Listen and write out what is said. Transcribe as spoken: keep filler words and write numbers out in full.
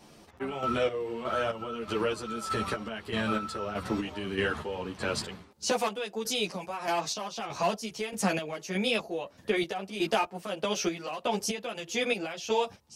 We won't know uh, whether the residents can come back in until after we do the air quality testing. 消防队估计恐怕还要烧上好几天才能完全灭火。对于当地大部分都属于劳动阶段的居民来说，